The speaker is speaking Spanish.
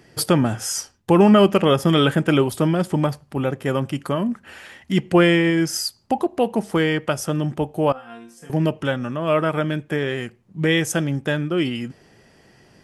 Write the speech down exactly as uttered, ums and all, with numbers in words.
Gustó más. Por una u otra razón a la gente le gustó más, fue más popular que Donkey Kong. Y pues poco a poco fue pasando un poco al segundo plano, ¿no? Ahora realmente ves a Nintendo y